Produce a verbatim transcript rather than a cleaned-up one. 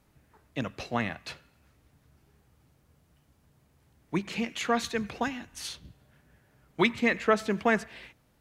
in a plant. We can't trust in plants. We can't trust in plants.